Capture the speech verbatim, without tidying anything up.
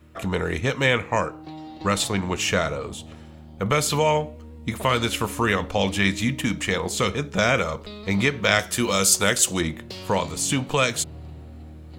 documentary Hitman Hart, Wrestling with Shadows. And best of all, you can find this for free on Paul J's YouTube channel, so hit that up and get back to us next week for all the suplex,